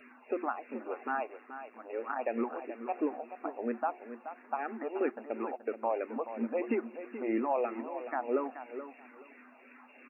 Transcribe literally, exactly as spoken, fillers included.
Chốt lãi không vừa sai, còn nếu ai đang lỗ thì cắt lỗ phải có nguyên tắc. tám đến mười phần trăm lỗ được coi là mức dễ chịu vì lo lắng càng lâu